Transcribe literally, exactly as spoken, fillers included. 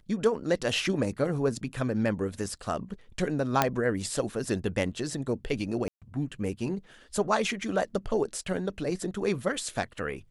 You don't let a shoemaker who has become a member of this club turn the library sofas into benches and go pigging away boot-making, so why should you let the poets turn the place into a verse factory?